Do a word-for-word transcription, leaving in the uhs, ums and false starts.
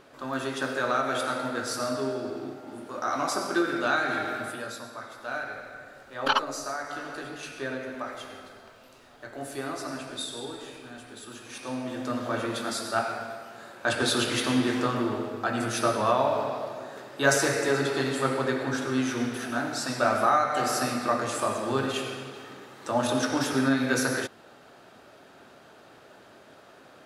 Então a gente até lá vai estar conversando. A nossa prioridade em filiação partidária é alcançar aquilo que a gente espera de um partido. É confiança nas pessoas, né? As pessoas que estão militando com a gente na cidade, as pessoas que estão militando a nível estadual, e a certeza de que a gente vai poder construir juntos, né? Sem bravatas, sem trocas de favores. Então nós estamos construindo ainda essa questão.